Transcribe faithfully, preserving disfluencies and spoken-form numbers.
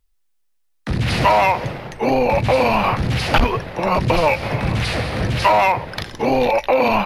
Oh, oh, oh, oh, oh, oh, oh, oh.